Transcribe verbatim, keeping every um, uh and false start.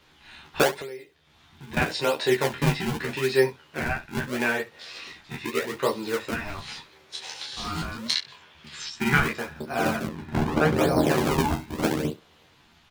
Hopefully that's not too complicated or confusing. Uh, let me know if you get any problems or if that helps. Um, see you later. Um,